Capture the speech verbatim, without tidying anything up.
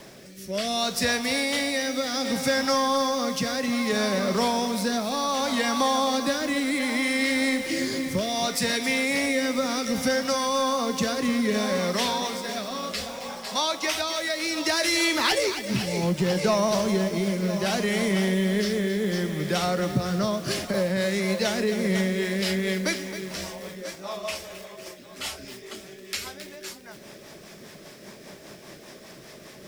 فاطمی وقف نوکری روزه های مادری، فاطمی وقف نوکری روزه ها، ما گدای این دریم علی، ما گدای این دریم، در پناه حیدریم.